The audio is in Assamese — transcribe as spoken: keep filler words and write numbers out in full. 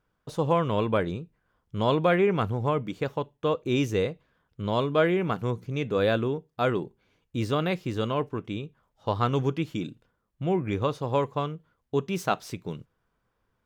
চহৰ নলবাৰী নলবাৰীৰ মানুহৰ বিশেষত্ব এই যে নলবাৰীৰ মানুহখিনি দয়ালু আৰু ইজনে সিজনৰ প্ৰতি সহানুভূতিশীল মোৰ গৃহ চহৰখন অতি চাফ-চিকুণ